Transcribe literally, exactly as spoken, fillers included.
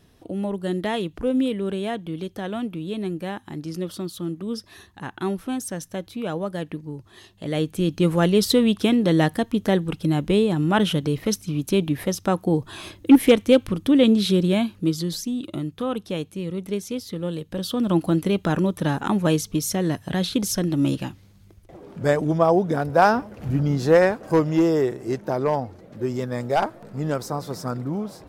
Oumar Ganda est premier lauréat de l'étalon de Yenenga en dix-neuf cent soixante-douze, a enfin sa statue à Ouagadougou. Elle a été dévoilée ce week-end dans la capitale burkinabé en marge des festivités du FESPACO. Une fierté pour tous les Nigériens, mais aussi un tort qui a été redressé selon les personnes rencontrées par notre envoyé spécial Rachid Sandameiga. Ben, Oumar Ganda du Niger, premier étalon de Yenenga, dix-neuf cent soixante-douze,